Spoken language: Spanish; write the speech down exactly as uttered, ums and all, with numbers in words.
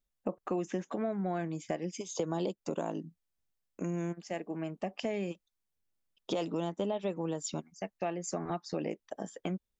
Lo que busca es como modernizar el sistema electoral. Mm, se argumenta que, que algunas de las regulaciones actuales son obsoletas.